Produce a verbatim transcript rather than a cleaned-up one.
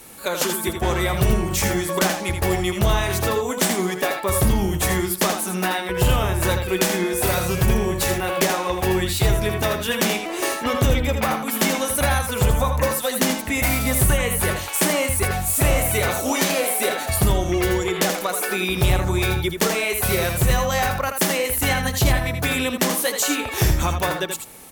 Хожу с тех пор я мучаюсь, брат, не понимаю, что учу. И так по случаю с пацанами джойнт закрутил. Сразу тучи над головой исчезли в тот же миг. Но только попустила сразу же вопрос возник впереди. Сессия, сессия, сессия, хуесия. Снова у ребят хвосты, нервы и депрессия. Целая процессия, ночами пилим кусачи, а под